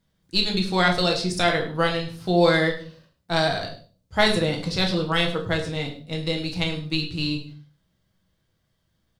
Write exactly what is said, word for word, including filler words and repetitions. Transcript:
even before I feel like she started running for uh, president, because she actually ran for president and then became V P.